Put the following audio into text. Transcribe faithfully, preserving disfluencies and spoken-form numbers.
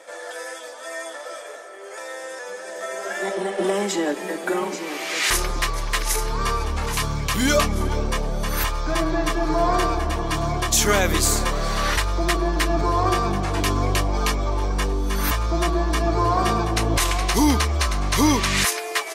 Leisure to go. Yeah. Travis. Who? Who?